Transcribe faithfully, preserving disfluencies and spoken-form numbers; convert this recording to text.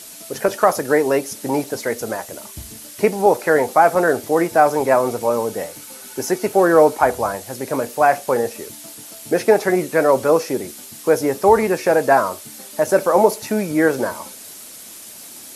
which cuts across the Great Lakes beneath the Straits of Mackinac. Capable of carrying five hundred forty thousand gallons of oil a day, the sixty-four-year-old pipeline has become a flashpoint issue. Michigan Attorney General Bill Schuette, who has the authority to shut it down, has said for almost two years now